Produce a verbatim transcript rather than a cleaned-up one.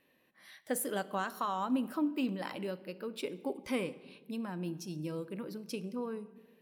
Thật sự là quá khó, mình không tìm lại được cái câu chuyện cụ thể, nhưng mà mình chỉ nhớ cái nội dung chính thôi.